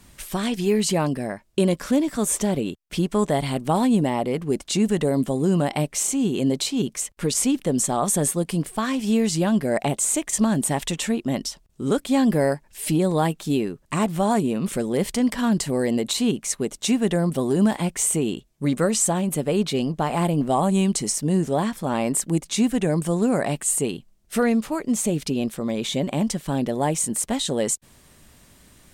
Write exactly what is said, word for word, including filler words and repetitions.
five years younger. In a clinical study, people that had volume added with Juvederm Voluma X C in the cheeks perceived themselves as looking five years younger at six months after treatment. Look younger, feel like you. Add volume for lift and contour in the cheeks with Juvederm Voluma X C. Reverse signs of aging by adding volume to smooth laugh lines with Juvederm Volure X C. For important safety information and to find a licensed specialist,